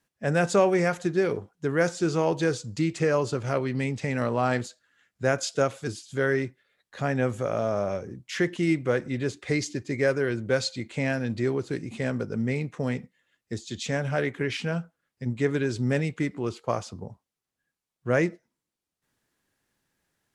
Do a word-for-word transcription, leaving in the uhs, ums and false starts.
And that's all we have to do. The rest is all just details of how we maintain our lives. That stuff is very kind of uh, tricky, but you just paste it together as best you can and deal with what you can. But the main point is to chant Hare Krishna and give it as many people as possible, right?